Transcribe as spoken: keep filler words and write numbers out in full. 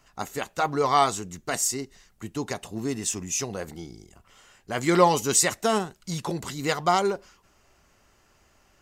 à faire table rase du passé plutôt qu'à trouver des solutions d'avenir. La violence de certains, y compris verbale,